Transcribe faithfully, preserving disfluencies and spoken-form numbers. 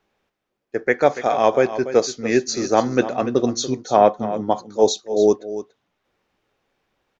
Der Bäcker verarbeitet das Mehl zusammen mit anderen Zutaten und macht daraus Brot.